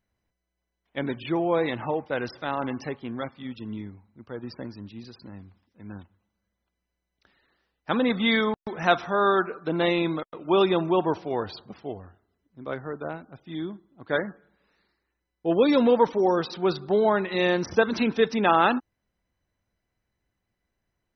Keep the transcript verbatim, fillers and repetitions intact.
and the joy and hope that is found in taking refuge in you. We pray these things in Jesus' name. Amen. How many of you have heard the name William Wilberforce before? Anybody heard that? A few? Okay. Well, William Wilberforce was born in seventeen fifty-nine.